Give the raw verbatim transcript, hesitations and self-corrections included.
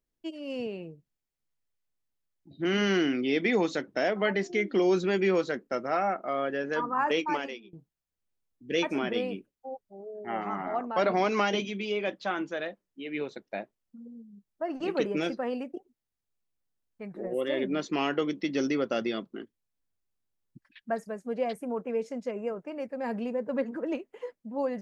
ए, हम्म, ये भी हो सकता है बट इसके अरे, क्लोज में भी हो सकता था। अ, जैसे आवाज ब्रेक मारेगी। मारेगी। ब्रेक अच्छा मारेगी। ब्रेक, ओहो हाँ हाँ, हॉर्न पर मारेगी। हॉर्न मारेगी भी एक अच्छा आंसर है, ये भी हो सकता है। हम्म, पर ये ये बड़ी कितना। अच्छी पहेली थी। और यार कितना इंटरेस्टिंग। स्मार्ट हो, कितनी जल्दी बता दिया आपने। बस बस मुझे ऐसी मोटिवेशन चाहिए होती, नहीं तो मैं अगली में तो बिल्कुल ही भूल